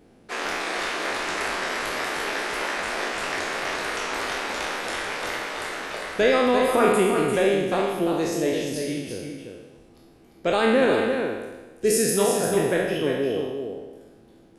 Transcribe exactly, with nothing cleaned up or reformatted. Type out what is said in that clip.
They are not fighting in vain but for this nation's future. But I know this is not a conventional war.